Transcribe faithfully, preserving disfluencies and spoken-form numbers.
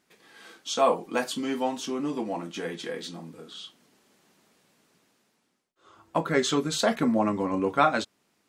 So let's move on to another one of J J's numbers. Okay, so the second one I'm going to look at is